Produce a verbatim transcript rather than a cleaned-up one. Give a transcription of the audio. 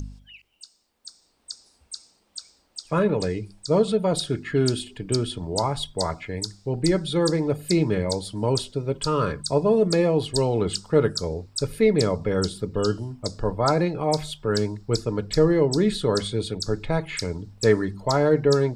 Finally, those of us who choose to do some wasp watching will be observing the females most of the time. Although the male's role is critical, the female bears the burden of providing offspring with the material resources and protection they require during